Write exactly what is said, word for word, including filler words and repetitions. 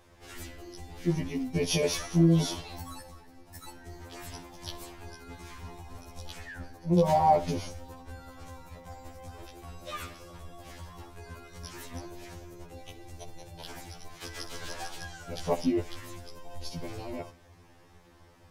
Stupid, you bitch-ass fools. God. Yeah, fuck you. Stupid nugget.